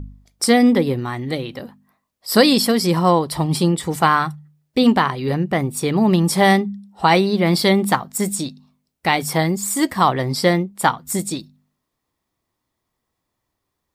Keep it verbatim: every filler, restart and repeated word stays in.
真的也蛮累的，所以休息后重新出发，并把原本节目名称怀疑人生找自己改成思考人生找自己。